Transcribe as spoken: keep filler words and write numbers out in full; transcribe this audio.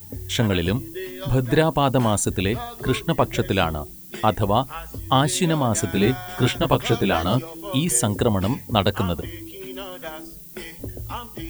ങ്ങളിലും ഭദ്രാപാദമാസത്തിലെ കൃഷ്ണപക്ഷത്തിലാണ് അഥവാ ആശ്വിനമാസത്തിലെ കൃഷ്ണപക്ഷത്തിലാണ് ഈ സംക്രമണം നടക്കുന്നത്.